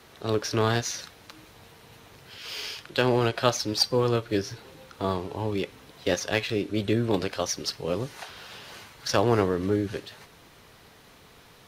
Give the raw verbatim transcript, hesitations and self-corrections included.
That looks nice. Don't want a custom spoiler because, um, oh yeah, yes, actually we do want a custom spoiler, so I want to remove it.